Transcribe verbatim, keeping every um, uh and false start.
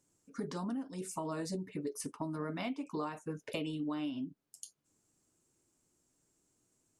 It predominantly follows and pivots upon the romantic life of Penny Wayne.